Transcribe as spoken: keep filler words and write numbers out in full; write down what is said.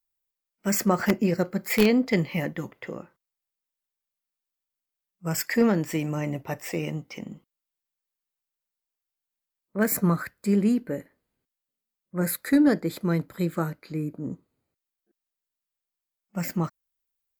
Was machen Ihre Patienten, Herr Doktor? Was kümmern Sie, meine Patientin? Was macht die Liebe? Was kümmert dich, mein Privatleben? Was macht